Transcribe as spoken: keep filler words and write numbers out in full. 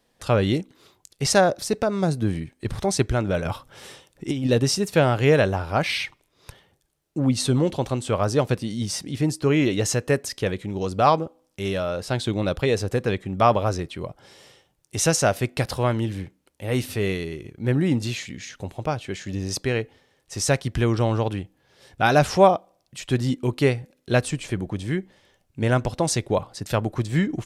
travailler. Et ça, c'est pas masse de vues. Et pourtant, c'est plein de valeur. Et il a décidé de faire un réel à l'arrache où il se montre en train de se raser. En fait, il, il fait une story, il y a sa tête qui est avec une grosse barbe. Et euh, cinq secondes après, il y a sa tête avec une barbe rasée, tu vois. Et ça, ça a fait quatre-vingt mille vues. Et là, il fait... Même lui, il me dit, je, je comprends pas, tu vois, je suis désespéré. C'est ça qui plaît aux gens aujourd'hui. Bah, à la fois, tu te dis, ok, là-dessus, tu fais beaucoup de vues. Mais l'important, c'est quoi ? C'est de faire beaucoup de vues ou